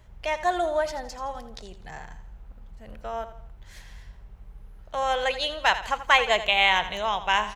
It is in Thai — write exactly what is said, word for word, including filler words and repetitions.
แกก็รู้ว่าฉันชอบอังกฤษนะฉันก็เออแล้วยิ่งแบบถ้าไปกับแกนึกออกปะ